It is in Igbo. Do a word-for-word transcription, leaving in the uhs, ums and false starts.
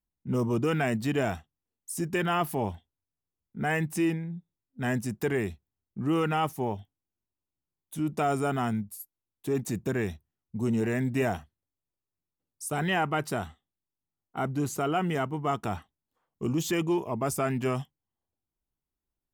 n'obodo Naịjirịa site n'afọ nineteen ninety-three ruo n'afọ two thousand twenty-three gụnyere ndị a: Sani Abacha, Abdulsalami Abubakar, Olusegun Obasanjo,